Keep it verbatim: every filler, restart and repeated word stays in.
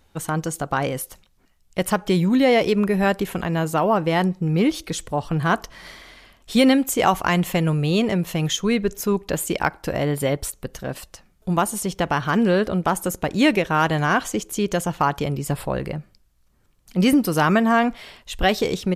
Interessantes dabei ist. Jetzt habt ihr Julia ja eben gehört, die von einer sauer werdenden Milch gesprochen hat. Hier nimmt sie auf ein Phänomen im Feng Shui Bezug, das sie aktuell selbst betrifft. Um was es sich dabei handelt und was das bei ihr gerade nach sich zieht, das erfahrt ihr in dieser Folge. In diesem Zusammenhang spreche ich mit